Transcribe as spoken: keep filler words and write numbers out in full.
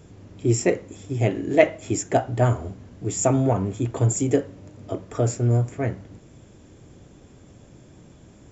He said he had let his guard down with someone he considered a personal friend